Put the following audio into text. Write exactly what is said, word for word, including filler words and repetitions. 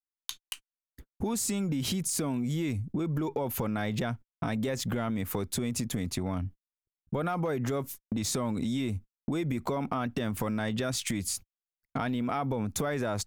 who sing the hit song Ye wey blow up for Naija and get Grammy for twenty twenty-one. Burna Boy drop the song Ye wey become anthem for Naija streets, and him album Twice as